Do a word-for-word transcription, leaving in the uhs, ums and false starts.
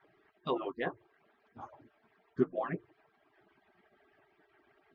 Hello again. Uh, good morning.